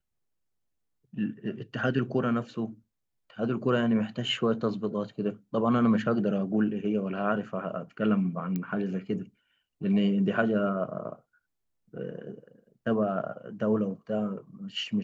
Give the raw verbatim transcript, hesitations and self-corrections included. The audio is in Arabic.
ال- اتحاد الكرة نفسه. اتحاد الكرة يعني محتاج شوية تظبيطات كده. طبعا أنا مش هقدر أقول إيه هي، ولا هعرف أتكلم عن حاجة زي كده، لأن دي حاجة آه، تبع دولة وبتاع، مش مش